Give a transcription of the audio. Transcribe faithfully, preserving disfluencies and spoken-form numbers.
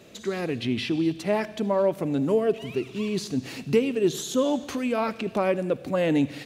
strategy. Should we attack tomorrow from the north or the east? And David is so preoccupied in the planning